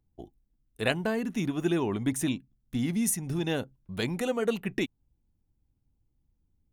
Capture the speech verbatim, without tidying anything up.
രണ്ടായിരത്തി ഇരുപതിലെ ഒളിമ്പിക്സിൽ പി.വി. സിന്ധുവിന് വെങ്കല മെഡൽ കിട്ടി.